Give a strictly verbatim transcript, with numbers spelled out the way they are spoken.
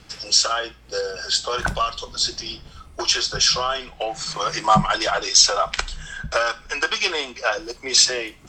inside the historic part of the city, which is the shrine of uh, Imam Ali alayhi salam. Uh, in the beginning, uh, let me say